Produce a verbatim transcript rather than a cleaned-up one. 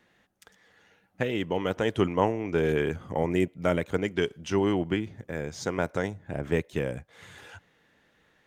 Hey, bon matin tout le monde. Euh, on est dans la chronique de Joey Aubé euh, ce matin avec euh,